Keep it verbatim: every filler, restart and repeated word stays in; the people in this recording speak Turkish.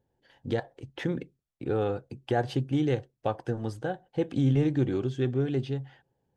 Ge- tüm e, gerçekliğiyle baktığımızda hep iyileri görüyoruz ve böylece